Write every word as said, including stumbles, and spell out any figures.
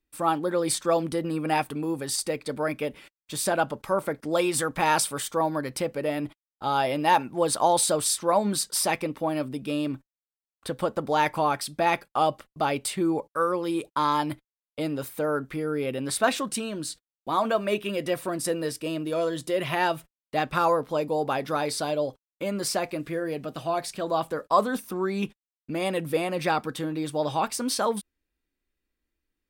front. Literally, Strome didn't even have to move his stick to brink it. Just set up a perfect laser pass for Stromer to tip it in. Uh, and that was also Strome's second point of the game to put the Blackhawks back up by two early on in the third period. And the special teams wound up making a difference in this game. The Oilers did have that power play goal by Draisaitl in the second period, but the Hawks killed off their other three man advantage opportunities while the Hawks themselves